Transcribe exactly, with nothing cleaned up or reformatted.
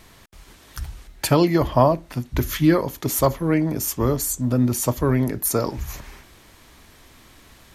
Tell your heart that the fear of the suffering is worse than the suffering itself.